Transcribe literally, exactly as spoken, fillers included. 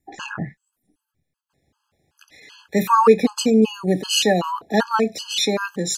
Before we continue with the show, I'd like to share this